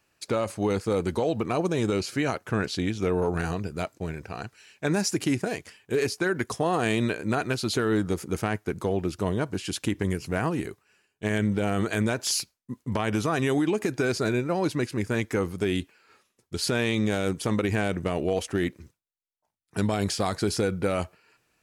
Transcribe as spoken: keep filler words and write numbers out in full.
stuff with uh, the gold, but not with any of those fiat currencies that were around at that point in time. And that's the key thing. It's their decline, not necessarily the the fact that gold is going up. It's just keeping its value. And um, and that's by design. You know, we look at this, and it always makes me think of the the saying uh, somebody had about Wall Street and buying stocks. They said, uh,